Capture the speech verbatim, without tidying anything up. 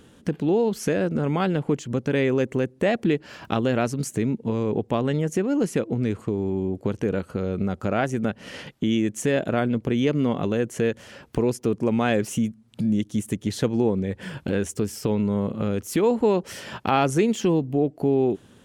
Тепло, все нормально, хоч батареї ледь-ледь теплі, але разом з тим опалення з'явилося у них у квартирах на Каразіна. І це реально приємно, але це просто от ламає всі якісь такі шаблони стосовно цього. А з іншого боку,